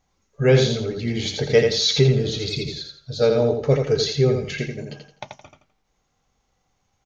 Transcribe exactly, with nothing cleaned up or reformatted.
Resin was used against skin diseases as an all-purpose healing treatment.